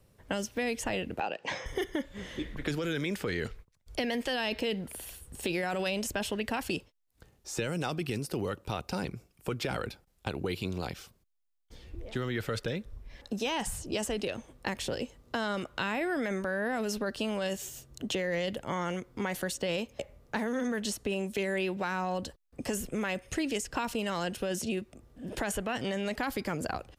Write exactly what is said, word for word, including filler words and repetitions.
I was very excited about it. Because what did it mean for you? It meant that I could f- figure out a way into specialty coffee. Sarah now begins to work part-time for Jared at Waking Life. Yeah. Do you remember your first day? Yes. Yes, I do, actually. Um, I remember I was working with Jared on my first day. I remember just being very wowed because my previous coffee knowledge was you press a button and the coffee comes out.